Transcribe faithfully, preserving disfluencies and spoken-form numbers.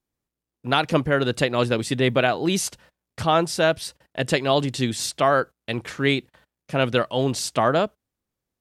not compared to the technology that we see today, but at least concepts and technology to start and create kind of their own startup